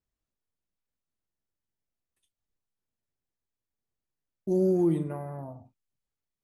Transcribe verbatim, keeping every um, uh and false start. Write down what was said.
Uy, no.